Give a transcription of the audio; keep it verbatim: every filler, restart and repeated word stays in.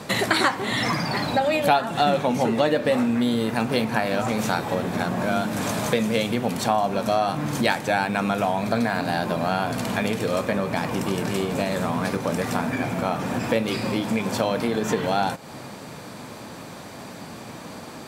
ครับเออของผมก็จะเป็นมีทั้งเพลงไทยแล้วเพลงสากลครับก็เป็นเพลงที่ผมชอบแล้วก็อยากจะนำมาร้องตั้งนานแล้วแต่ว่าอันนี้ถือว่าเป็นโอกาสที่ดีที่ได้ร้องให้ทุกคนได้ฟังครับก็เป็นอีกอีกหนึ่งโชว์ที่รู้สึกว่า